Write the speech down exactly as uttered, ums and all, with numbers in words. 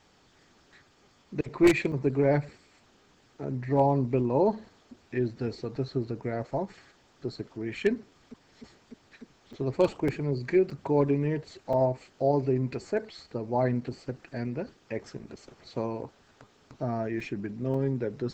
The equation of the graph uh, drawn below is this. So this is the graph of this equation. So the first question is, give the coordinates of all the intercepts, the y-intercept and the x-intercept. So uh, you should be knowing that this